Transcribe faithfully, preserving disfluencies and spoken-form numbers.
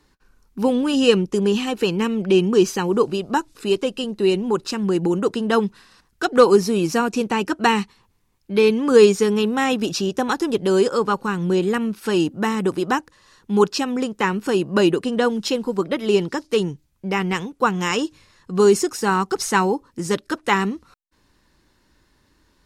Vùng nguy hiểm từ mười hai phẩy năm đến mười sáu độ Vĩ Bắc, phía Tây kinh tuyến một trăm mười bốn độ Kinh Đông, cấp độ rủi ro thiên tai cấp ba. Đến mười giờ ngày mai, vị trí tâm áp thấp nhiệt đới ở vào khoảng mười lăm phẩy ba độ Vĩ Bắc, một trăm lẻ tám phẩy bảy độ Kinh Đông trên khu vực đất liền các tỉnh Đà Nẵng, Quảng Ngãi, với sức gió cấp sáu, giật cấp tám.